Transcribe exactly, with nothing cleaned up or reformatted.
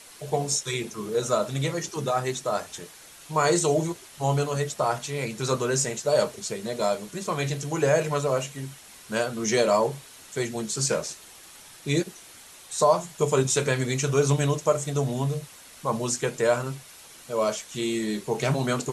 o conceito, exato. Ninguém vai estudar Restart. Mas houve um fenômeno Restart entre os adolescentes da época, isso é inegável. Principalmente entre mulheres, mas eu acho que, né, no geral, fez muito sucesso. E só que eu falei do C P M vinte e dois, Um Minuto para o Fim do Mundo, uma música eterna. Eu acho que qualquer momento que